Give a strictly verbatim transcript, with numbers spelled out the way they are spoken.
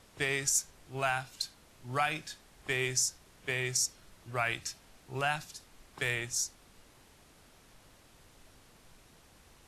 bass, left, right, bass, bass, right, left, bass.